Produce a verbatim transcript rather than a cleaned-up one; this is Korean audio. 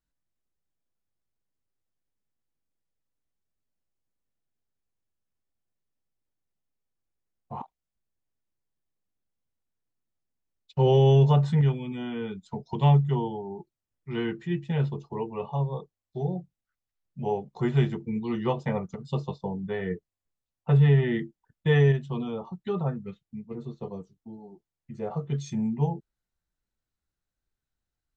저 같은 경우는 저 고등학교를 필리핀에서 졸업을 하고 뭐 거기서 이제 공부를 유학생활을 좀 했었었는데 사실 그때 저는 학교 다니면서 공부를 했었어가지고 이제 학교 진도